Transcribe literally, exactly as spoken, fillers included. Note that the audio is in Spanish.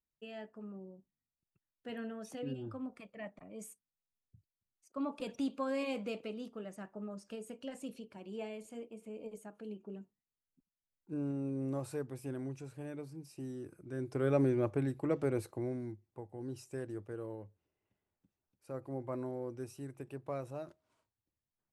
queda como, pero no sé bien Sí. cómo que trata. Es, es como qué tipo de, de película, o sea, como es que se clasificaría ese, ese, esa película. Mm, no sé, pues tiene muchos géneros en sí dentro de la misma película, pero es como un poco misterio, pero, o sea, como para no decirte qué pasa,